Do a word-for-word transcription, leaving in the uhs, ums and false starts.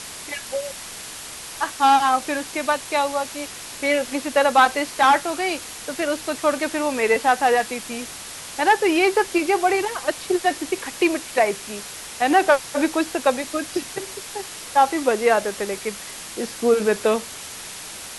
फिर वो, हाँ फिर उसके बाद क्या हुआ कि फिर किसी तरह बातें स्टार्ट हो गई, तो फिर उसको छोड़ के फिर वो मेरे साथ आ जाती थी। है ना, तो ये सब चीजें बड़ी ना अच्छी लगती थी, खट्टी मिट्टी टाइप की। है ना, कभी कुछ तो कभी कुछ काफी मजे आते थे लेकिन स्कूल में तो।